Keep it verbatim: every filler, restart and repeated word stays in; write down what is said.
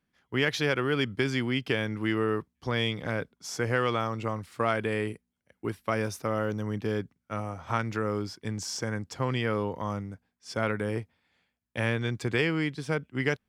We actually had a really busy weekend. We were playing at Sahara Lounge on Friday with Ballestar, and then we did uh, Jandro's in San Antonio on Saturday. And then today we just had we got